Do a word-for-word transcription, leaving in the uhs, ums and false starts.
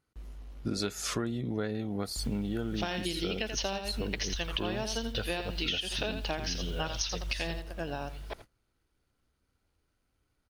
The freeway was nearly Weil die Liegezeiten extrem teuer sind, werden die Schiffe tags und nachts von Kränen beladen.